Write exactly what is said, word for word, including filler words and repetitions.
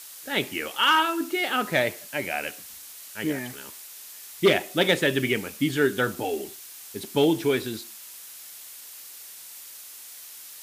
Thank you. Oh, yeah, okay. I got it. I got yeah. you now. Yeah, like I said to begin with, these are they're bold. It's bold choices.